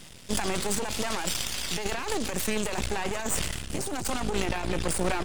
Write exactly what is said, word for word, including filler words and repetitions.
Los de la Playa Mar degrada el perfil de las playas y es una zona vulnerable por su gran